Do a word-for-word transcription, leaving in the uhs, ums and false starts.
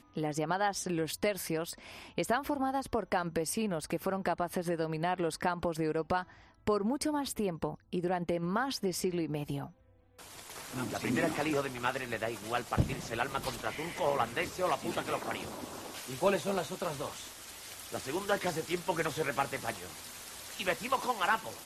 Las llamadas los tercios están formadas por campesinos que fueron capaces de dominar los campos de Europa por mucho más tiempo y durante más de siglo y medio. La primera es que al hijo de mi madre le da igual partirse el alma contra turcos, holandeses o la puta que los parió. ¿Y cuáles son las otras dos? La segunda es que hace tiempo que no se reparte paño. Y vestimos con harapos.